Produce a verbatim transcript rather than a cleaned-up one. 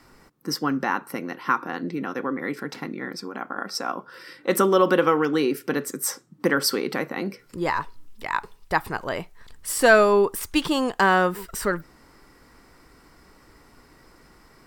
this one bad thing that happened. You know, they were married for ten years or whatever. So it's a little bit of a relief, but it's it's bittersweet, I think. Yeah, yeah, definitely. So speaking of sort of